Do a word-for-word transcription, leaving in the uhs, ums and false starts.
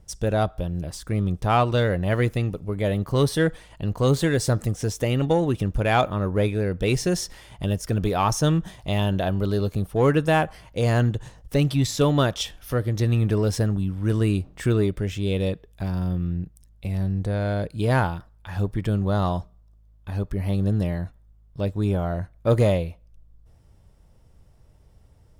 spit up and a screaming toddler and everything, but we're getting closer and closer to something sustainable we can put out on a regular basis, and it's going to be awesome, and I'm really looking forward to that. And thank you so much for continuing to listen. We really, truly appreciate it. Um, and uh, yeah, I hope you're doing well. I hope you're hanging in there like we are. Okay.